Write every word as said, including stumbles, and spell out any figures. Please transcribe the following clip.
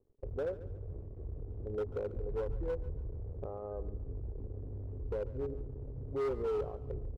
Then, I'm going to go up here. Um, but this is really, really awesome.